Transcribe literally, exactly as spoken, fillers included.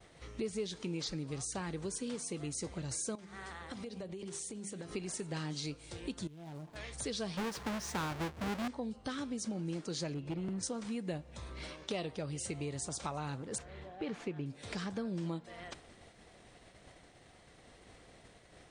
Desejo que neste aniversário você receba em seu coração a verdadeira essência da felicidade e que ela seja responsável por incontáveis momentos de alegria em sua vida. Quero que ao receber essas palavras, perceba em cada uma